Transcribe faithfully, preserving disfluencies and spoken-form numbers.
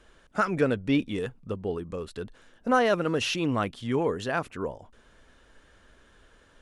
"I'm gonna beat you," the bully boasted, "and I haven't a machine like yours after all."